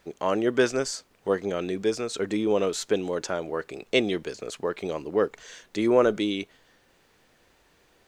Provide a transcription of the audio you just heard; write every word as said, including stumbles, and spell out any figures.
on your business, working on new business, or do you want to spend more time working in your business, working on the work? Do you want to be